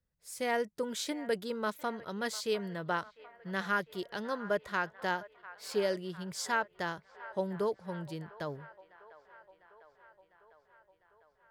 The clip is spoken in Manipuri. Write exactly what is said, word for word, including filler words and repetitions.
ꯁꯦꯜ ꯇꯨꯡꯁꯤꯟꯕꯒꯤ ꯃꯐꯝ ꯑꯃ ꯁꯦꯝꯅꯕ ꯅꯍꯥꯛꯀꯤ ꯑꯉꯝꯕ ꯊꯥꯛꯇ ꯁꯦꯜꯒꯤ ꯍꯤꯡꯁꯥꯞꯇ ꯍꯣꯡꯗꯣꯛ ꯍꯣꯡꯖꯤꯟ ꯇꯧ꯫